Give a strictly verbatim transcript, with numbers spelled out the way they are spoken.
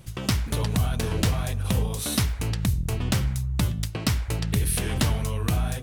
Don't ride the white horse if you're gonna ride.